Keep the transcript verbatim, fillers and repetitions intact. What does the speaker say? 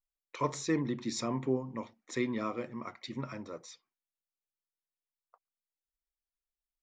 Trotzdem blieb die "Sampo" noch zehn Jahre im aktiven Einsatz.